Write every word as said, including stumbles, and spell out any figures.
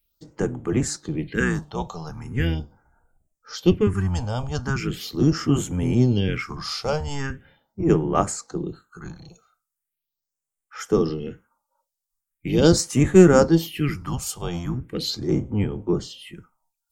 так близко витает около меня, что по временам я даже слышу змеиное шуршание и ласковых крыльев. Что же, я с тихой радостью жду свою последнюю гостью.